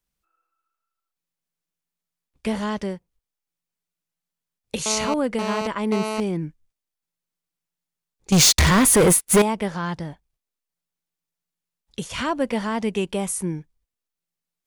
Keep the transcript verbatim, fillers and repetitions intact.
Gerade. Ich schaue gerade einen Film. Die Straße ist sehr gerade. Ich habe gerade gegessen.